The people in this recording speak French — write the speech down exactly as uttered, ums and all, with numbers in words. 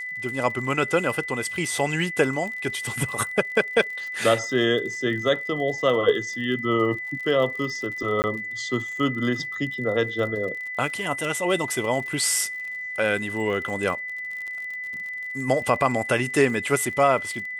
devenir un peu monotone et en fait ton esprit il s'ennuie tellement que tu t'endors. Bah c'est, c'est exactement ça, ouais. Essayer de couper un peu cette, euh, ce feu de l'esprit qui n'arrête jamais. Ouais. Ok, intéressant. Ouais, donc c'est vraiment plus euh, niveau, euh, comment dire, Mon, enfin pas mentalité, mais tu vois, c'est pas parce que